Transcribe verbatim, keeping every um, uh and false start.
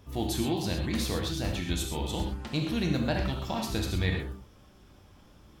Full tools and resources at your disposal, including the medical cost estimator.